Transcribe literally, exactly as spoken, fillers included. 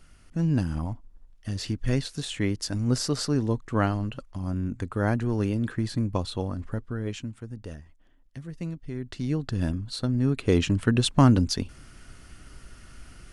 And now, as he paced the streets and listlessly looked round on the gradually increasing bustle and preparation for the day, everything appeared to yield to him some new occasion for despondency.